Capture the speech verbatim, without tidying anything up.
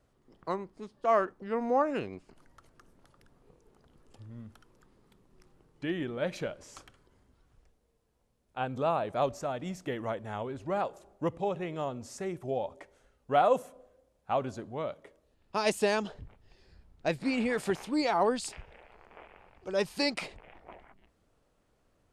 um, to start your mornings. Mm. Delicious. And live outside Eastgate right now is Ralph, reporting on Safe Walk. Ralph, how does it work? Hi, Sam. I've been here for three hours, but I think